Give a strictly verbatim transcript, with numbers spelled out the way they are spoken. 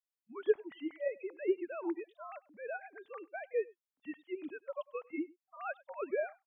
وہ ضروری ہے کہ نئی راہوں کے ساتھ میرا ایمیزون پیکج جس کی مجھے توقع تھی آج پہنچ گیا.